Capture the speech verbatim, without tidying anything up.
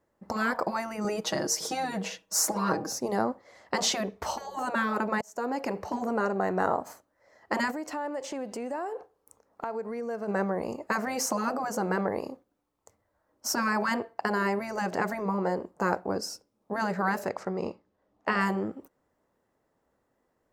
black oily leeches, huge slugs, you know, and she would pull them out of my stomach and pull them out of my mouth. And every time that she would do that, I would relive a memory. Every slug was a memory. So I went and I relived every moment that was really horrific for me. And